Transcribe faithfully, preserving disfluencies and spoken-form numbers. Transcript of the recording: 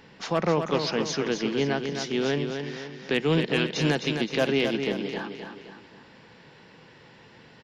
Nafarroako zainzure gehienak zioen Perun eltzenatik ekarri egiten dira.